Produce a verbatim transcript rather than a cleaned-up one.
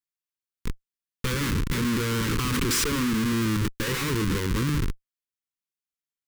And uh, after selling the housing building,